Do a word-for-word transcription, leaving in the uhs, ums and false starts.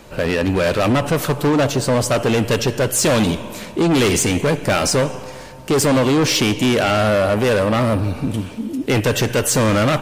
di guerra, ma per fortuna ci sono state le intercettazioni inglesi in quel caso, che sono riusciti a avere una intercettazione